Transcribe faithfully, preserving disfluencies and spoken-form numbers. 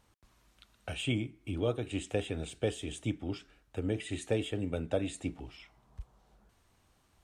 Així, igual que existeixen espècies tipus, també existeixen inventaris tipus.